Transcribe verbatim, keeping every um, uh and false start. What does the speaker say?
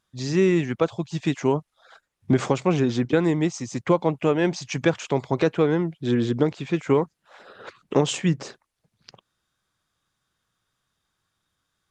Je disais, je vais pas trop kiffer, tu vois. Mais franchement, j'ai j'ai bien aimé. C'est c'est toi contre toi-même. Si tu perds, tu t'en prends qu'à toi-même. J'ai j'ai bien kiffé, tu vois. Ensuite,